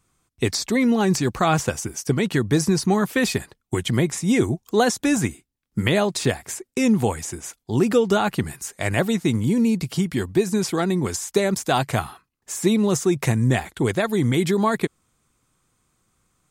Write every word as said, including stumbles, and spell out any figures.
It streamlines your processes to make your business more efficient, which makes you less busy. Mail checks, invoices, legal documents, and everything you need to keep your business running with Stamps dot com. Seamlessly connect with every major market.